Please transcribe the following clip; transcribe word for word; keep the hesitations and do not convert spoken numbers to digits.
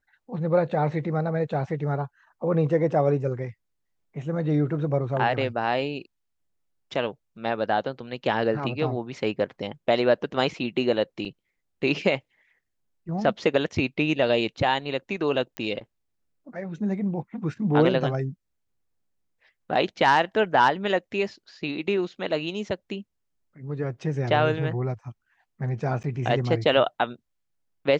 उसने बोला चार सीटी मारना, मैंने चार सीटी मारा, अब वो नीचे के चावल ही जल गए। इसलिए मुझे यूट्यूब से भरोसा उठ रहा अरे है। भाई, चलो मैं बताता हूँ तुमने क्या हाँ गलती की, और बताओ। वो भी सही करते हैं। पहली बात तो तुम्हारी सीटी गलत थी, ठीक है। क्यों? सबसे गलत सीटी ही लगाई है, चार नहीं लगती, दो लगती है। भाई उसने लेकिन बो, उसने आगे बोला था लगा। भाई। भाई चार तो दाल में लगती है, सीटी उसमें लगी नहीं सकती, भाई मुझे अच्छे से याद है भाई, चावल उसने में। बोला था। मैंने चार सीटी इसीलिए अच्छा मारी चलो थी। अब, वैसे